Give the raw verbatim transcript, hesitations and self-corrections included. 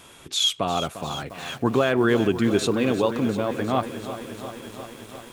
It's Spotify. We're glad we're able to do this. Elena, welcome to Mouthing Off.